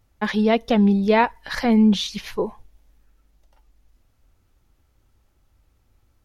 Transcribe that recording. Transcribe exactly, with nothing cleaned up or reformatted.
Maria Camilla Rengifo.